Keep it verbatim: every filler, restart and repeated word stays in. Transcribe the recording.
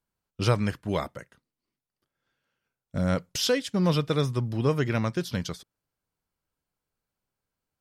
żadnych pułapek. Przejdźmy może teraz do budowy gramatycznej czasu.